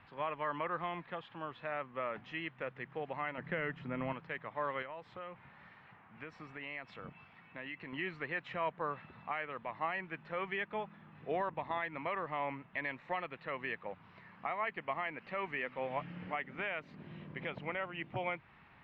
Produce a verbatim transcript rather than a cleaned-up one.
So a lot of our motorhome customers have a Jeep that they pull behind their coach and then want to take a Harley also. This is the answer. Now you can use the hitch helper either behind the tow vehicle or behind the motorhome and in front of the tow vehicle. I like it behind the tow vehicle like this because whenever you pull in